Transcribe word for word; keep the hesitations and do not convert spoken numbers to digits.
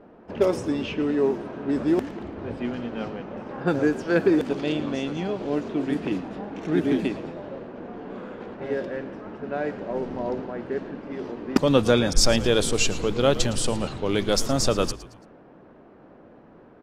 Discuss the issue you, with you. That's even in Armenian. That's very... The main menu or to repeat? Repeat. repeat. Yeah, and tonight our, my deputy of this... Ქონდა ძალიან საინტერესო შეხვედრა ჩემს სომეხ კოლეგასთან, სადაც